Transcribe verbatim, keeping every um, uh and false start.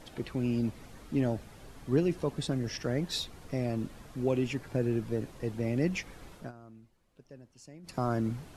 between, you know, really focus on your strengths and what is your competitive advantage, um, but then at the same time,